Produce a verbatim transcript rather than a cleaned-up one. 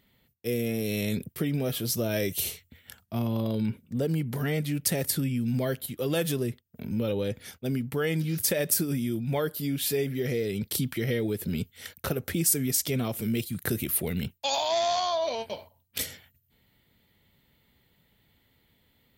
and pretty much was like, um, let me brand you, tattoo you, mark you, allegedly, by the way, let me brand you, tattoo you, mark you, shave your head, and keep your hair with me. Cut a piece of your skin off and make you cook it for me. Oh!